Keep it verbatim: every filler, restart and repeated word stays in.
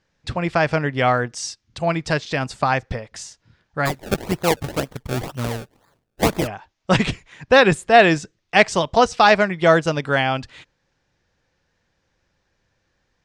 twenty-five hundred yards, twenty touchdowns, five picks, right? sixty-four percent completion. Yeah, like that is that is excellent. Plus five hundred yards on the ground.